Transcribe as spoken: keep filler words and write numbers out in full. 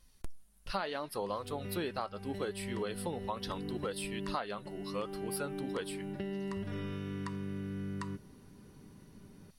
太阳走廊中最大的都会区为凤凰城都会区、太阳谷和图森都会区。